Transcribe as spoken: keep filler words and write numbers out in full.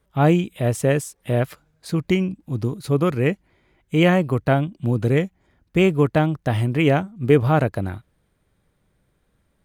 I S S F shooting ᱩᱫᱩᱜ ᱥᱚᱫᱚᱨ ᱨᱮ ᱮᱭᱟᱭ ᱜᱚᱴᱟᱝ ᱢᱩᱫᱽᱨᱮ ᱯᱮ ᱜᱚᱴᱟᱝ ᱛᱟᱦᱮᱱ ᱨᱮᱭᱟᱜ ᱵᱮᱣᱦᱟᱨ ᱟᱠᱟᱱᱟ ᱾